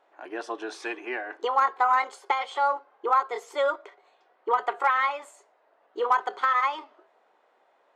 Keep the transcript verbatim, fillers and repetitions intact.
I guess I'll just sit here. You want the lunch special? You want the soup? You want the fries? You want the pie?